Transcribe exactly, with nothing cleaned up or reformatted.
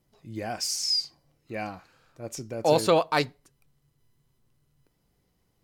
Yes. Yeah. That's a, that's also, a... I,